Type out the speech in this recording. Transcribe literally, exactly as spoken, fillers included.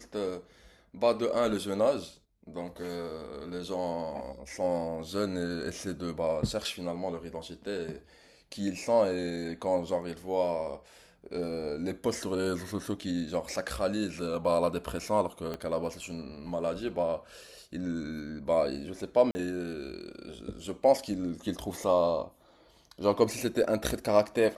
euh, bah, de un, le jeune âge. Donc, euh, les gens sont jeunes et essaient de, bah, cherchent finalement leur identité, qui ils sont, et quand, genre, ils voient euh, les posts sur les réseaux sociaux qui, genre, sacralisent euh, bah, la dépression, alors que, qu'à la base c'est une maladie, bah, ils, bah, je sais pas, mais euh, je, je pense qu'ils qu'ils trouvent ça, genre, comme si c'était un trait de caractère